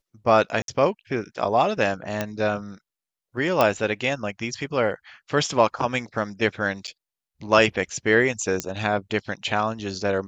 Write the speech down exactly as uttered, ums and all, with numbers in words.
But I spoke to a lot of them and um, realized that again, like these people are, first of all, coming from different life experiences and have different challenges that are